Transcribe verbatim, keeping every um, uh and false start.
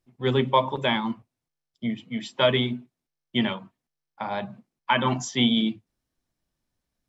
really buckle down. You you study. You know, uh, I don't see